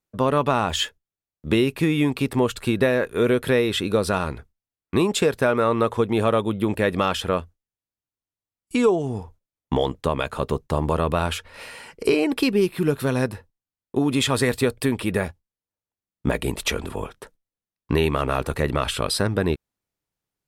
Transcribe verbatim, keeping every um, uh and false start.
Barabás, béküljünk itt most ki, de örökre és igazán. Nincs értelme annak, hogy mi haragudjunk egymásra. Jó, mondta meghatottan Barabás. Én kibékülök veled. Úgyis azért jöttünk ide. Megint csönd volt. Némán álltak egymással szembeni,